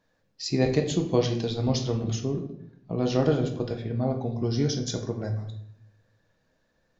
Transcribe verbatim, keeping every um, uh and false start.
Si d'aquest supòsit es demostra un absurd, aleshores es pot afirmar la conclusió sense problema.